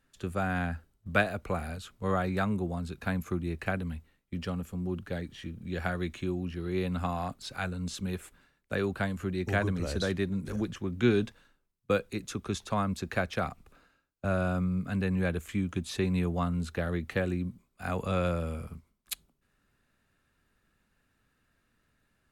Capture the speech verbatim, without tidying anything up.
of our better players were our younger ones that came through the academy. Your Jonathan Woodgates, your, your Harry Kewells, your Ian Harts, Alan Smith, they all came through the academy, so they didn't, yeah. which were good, but it took us time to catch up. Um, and then you had a few good senior ones, Gary Kelly, out, uh,